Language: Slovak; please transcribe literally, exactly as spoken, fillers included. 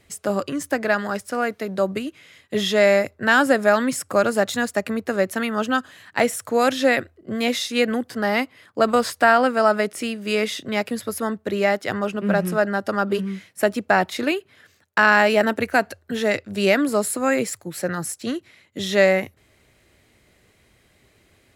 z toho Instagramu aj z celej tej doby, že naozaj veľmi skoro začínajú s takýmito vecami, možno aj skôr, že než je nutné, lebo stále veľa vecí vieš nejakým spôsobom prijať a možno mm-hmm. pracovať na tom, aby mm-hmm. sa ti páčili. A ja napríklad, že viem zo svojej skúsenosti, že